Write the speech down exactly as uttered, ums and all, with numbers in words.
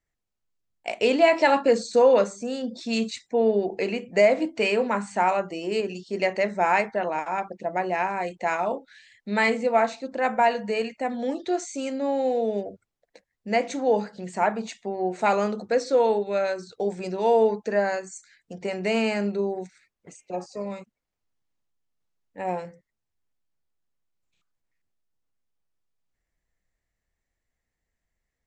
Ele é aquela pessoa, assim, que, tipo, ele deve ter uma sala dele, que ele até vai pra lá pra trabalhar e tal, mas eu acho que o trabalho dele tá muito, assim, no networking, sabe? Tipo, falando com pessoas, ouvindo outras, entendendo situações. Ah,